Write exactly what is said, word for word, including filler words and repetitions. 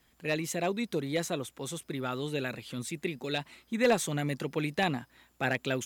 realizará auditorías a los pozos privados de la región citrícola y de la zona metropolitana para clausurar